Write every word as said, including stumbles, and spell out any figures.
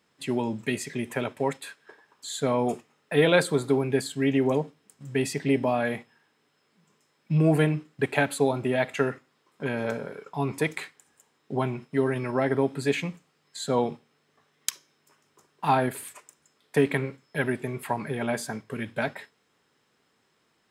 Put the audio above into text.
you will basically teleport. So A L S was doing this really well, basically by moving the capsule and the actor uh, on tick when you're in a ragdoll position. So I've taken everything from A L S and put it back.